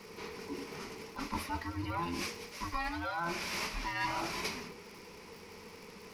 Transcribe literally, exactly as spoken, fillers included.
What the fuck are we doing?